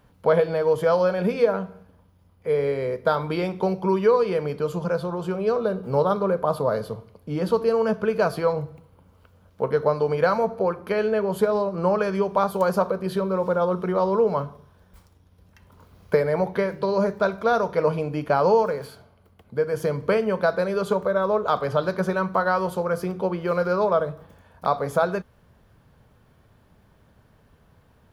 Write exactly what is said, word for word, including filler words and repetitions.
Pues el negociado de energía eh, también concluyó y emitió su resolución y orden, no dándole paso a eso. Y eso tiene una explicación, porque cuando miramos por qué el negociado no le dio paso a esa petición del operador privado Luma, tenemos que todos estar claros que los indicadores de desempeño que ha tenido ese operador, a pesar de que se le han pagado sobre cinco billones de dólares, a pesar de